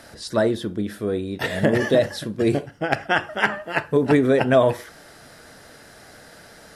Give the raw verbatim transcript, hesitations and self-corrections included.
slaves would be freed and all debts would be would be written off.